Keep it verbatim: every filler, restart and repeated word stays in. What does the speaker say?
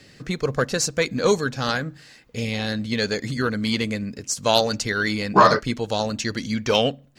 for people to participate in overtime, and you know that you're in a meeting and it's voluntary and right. other people volunteer, but you don't.